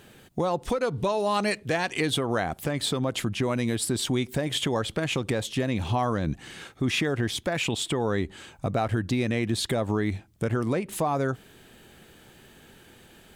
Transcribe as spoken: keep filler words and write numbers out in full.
Well, put a bow on it. That is a wrap. Thanks so much for joining us this week. Thanks to our special guest, Jenny Haran, who shared her special story about her D N A discovery that her late father